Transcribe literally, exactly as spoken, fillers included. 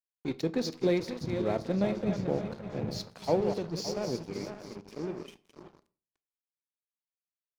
He took his place, grabbed a knife and fork, and scowled at the savagery of the television.